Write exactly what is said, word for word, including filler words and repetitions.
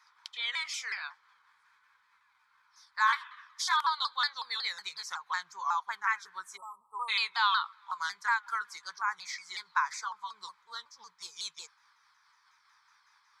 绝对是。来，上方的关注没有点的点个小关注啊！欢迎大家直播间。对的，我们扎克几个抓紧时间把上方的关注点一点。